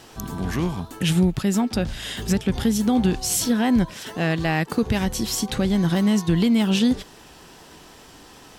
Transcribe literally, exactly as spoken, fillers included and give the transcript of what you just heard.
Bonjour. Je vous présente, vous êtes le président de Cyrène, euh, la coopérative citoyenne rennaise de l'énergie.